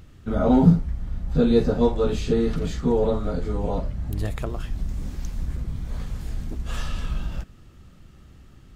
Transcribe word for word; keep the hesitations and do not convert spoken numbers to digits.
المعروف فليتفضل الشيخ مشكورا مأجورا. جزاك الله خير.